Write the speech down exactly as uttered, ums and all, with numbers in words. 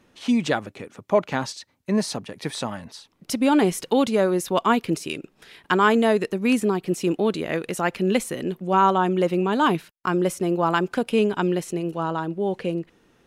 huge advocate for podcasts in the subject of science. To be honest, audio is what I consume. And I know that the reason I consume audio is I can listen while I'm living my life. I'm listening while I'm cooking, I'm listening while I'm walking.